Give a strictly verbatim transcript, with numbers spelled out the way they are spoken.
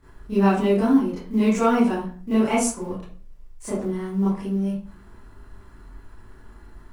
You have no guide, no driver, no escort, said the man mockingly.